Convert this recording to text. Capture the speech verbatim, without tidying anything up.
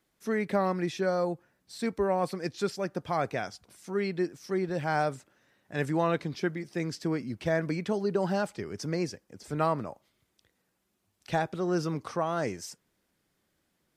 free comedy show, super awesome. It's just like the podcast, free to free to have. And if you want to contribute things to it, you can, but you totally don't have to. It's amazing. It's phenomenal. Capitalism cries.